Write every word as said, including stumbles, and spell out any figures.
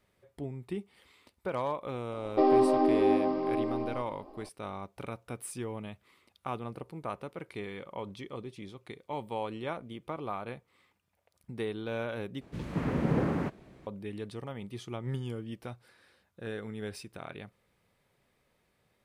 punti, però eh, penso che rimanderò questa trattazione ad un'altra puntata, perché oggi ho deciso che ho voglia di parlare del, eh, di, degli aggiornamenti sulla mia vita eh, universitaria.